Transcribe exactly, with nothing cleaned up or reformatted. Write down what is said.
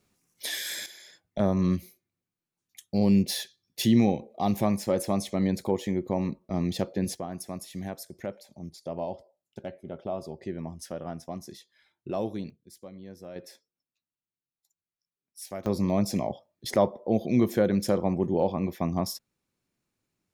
Ähm, und Timo, Anfang zwanzig zwanzig bei mir ins Coaching gekommen. Ähm, ich habe den zweiundzwanzig im Herbst gepreppt und da war auch direkt wieder klar, so okay, wir machen zwanzig dreiundzwanzig. Laurin ist bei mir seit zwanzig neunzehn auch. Ich glaube auch ungefähr dem Zeitraum, wo du auch angefangen hast.